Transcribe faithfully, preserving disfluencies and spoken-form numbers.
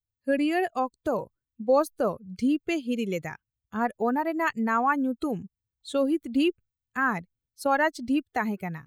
ᱦᱟᱹᱲᱭᱟᱹᱨ ᱚᱠᱛᱚ ᱵᱚᱥ ᱫᱚ ᱰᱷᱤᱯ ᱮ ᱦᱤᱨᱤ ᱞᱮᱫᱟ ᱟᱨ ᱚᱱᱟ ᱨᱮᱱᱟᱜ ᱱᱟᱣᱟ ᱧᱩᱛᱩᱢ ᱥᱚᱦᱤᱫᱽ ᱰᱷᱤᱯ ᱟᱨ ᱥᱣᱟᱨᱟᱡᱽ ᱰᱷᱤᱯ ᱛᱟᱦᱮᱸ ᱠᱟᱱᱟ ᱾